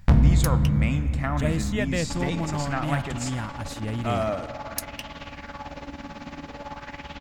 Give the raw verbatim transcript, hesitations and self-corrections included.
these are main counties in these states. It's not like it's uh